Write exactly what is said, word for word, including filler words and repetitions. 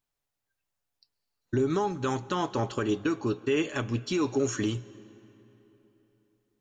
Le manque d'entente entre les deux côtés aboutit au conflit.